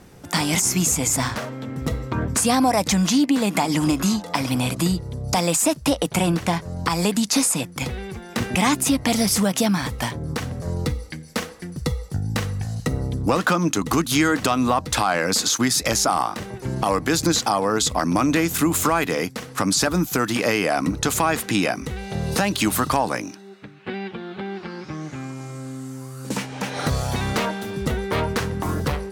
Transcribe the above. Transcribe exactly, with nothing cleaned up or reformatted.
Tire Suisse. Siamo raggiungibili dal lunedì al venerdì dalle sette e trenta alle diciassette. Grazie per la sua chiamata. Welcome to Goodyear Dunlop Tires Suisse S A. Our business hours are Monday through Friday from seven thirty a m to five p m Thank you for calling.